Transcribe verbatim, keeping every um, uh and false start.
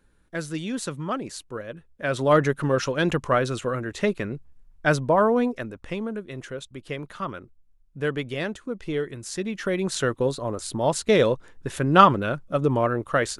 As the use of money spread, as larger commercial enterprises were undertaken, as borrowing and the payment of interest became common, there began to appear in city trading circles on a small scale the phenomena of the modern crisis.